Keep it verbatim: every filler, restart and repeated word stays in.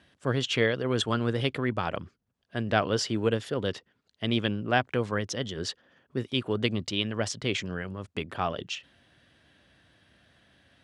For his chair there was one with a hickory bottom, and doubtless he would have filled it, and even lapped over its edges, with equal dignity in the recitation room of Big College.